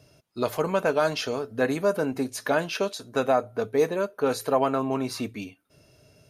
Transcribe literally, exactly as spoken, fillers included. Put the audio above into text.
La forma de ganxo deriva d'antics ganxos d'edat de pedra que es troben al municipi.